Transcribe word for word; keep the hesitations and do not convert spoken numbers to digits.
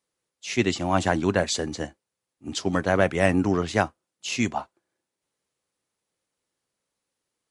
去的情况下有点深沉，你出门在外别让人录着像，去吧。